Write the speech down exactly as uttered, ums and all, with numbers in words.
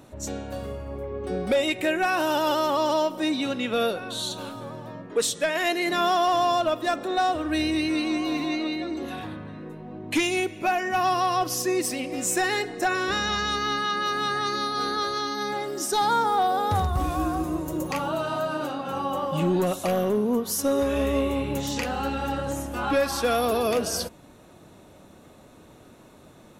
Maker of the universe, we stand in all of your glory. Keeper of seasons and times, oh, you are oh so precious, precious.